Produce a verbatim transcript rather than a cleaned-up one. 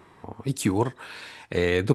i Cure, e